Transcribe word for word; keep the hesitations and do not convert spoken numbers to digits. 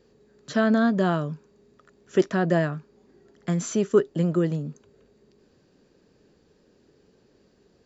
Chana Dal Fritada and Seafood Linguine